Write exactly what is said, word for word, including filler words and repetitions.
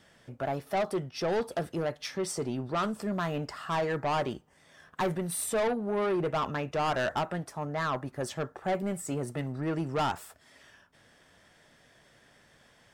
but I felt a jolt of electricity run through my entire body. I've been so worried about my daughter up until now because her pregnancy has been really rough.